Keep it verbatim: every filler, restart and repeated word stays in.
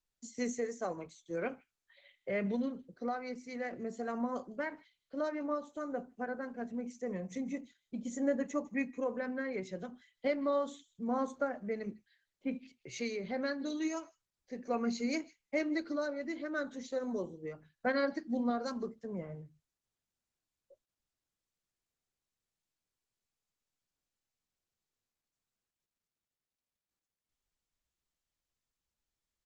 SteelSeries almak istiyorum. E, bunun klavyesiyle mesela ben klavye mouse'tan da paradan kaçmak istemiyorum. Çünkü ikisinde de çok büyük problemler yaşadım. Hem mouse mouse'da benim tık şeyi hemen doluyor, tıklama şeyi, hem de klavyede hemen tuşlarım bozuluyor. Ben artık bunlardan bıktım yani.